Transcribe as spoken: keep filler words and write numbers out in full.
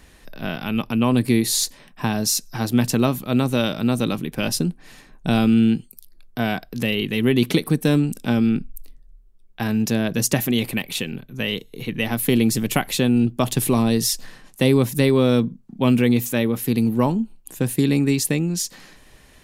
uh, Anonnegoose has has met a love another another lovely person. Um, uh, they they really click with them, um, and uh, there's definitely a connection. They they have feelings of attraction, butterflies. They were they were wondering if they were feeling wrong for feeling these things.